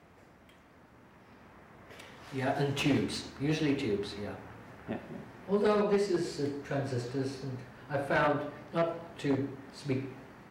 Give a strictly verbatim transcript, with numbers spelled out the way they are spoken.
Yeah, and tubes, usually tubes, yeah. yeah. Although this is uh, transistors, and I found, not to speak